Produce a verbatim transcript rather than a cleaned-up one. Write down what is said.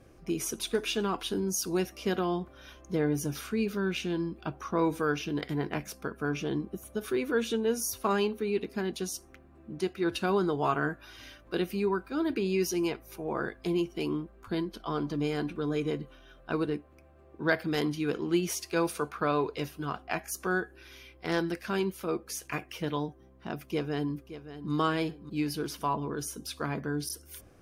the subscription options with Kittl. There is a free version, a pro version, and an expert version. It's, the free version is fine for you to kind of just dip your toe in the water. But if you were going to be using it for anything print on demand related, I would recommend you at least go for pro, if not expert. And the kind folks at Kittl have given given my users, followers, subscribers